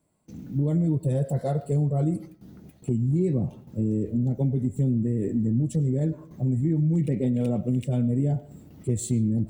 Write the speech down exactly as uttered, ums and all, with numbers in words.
lugar me gustaría destacar que es un rally que lleva eh, una competición de, de mucho nivel a municipios muy pequeños de la provincia de Almería, que sin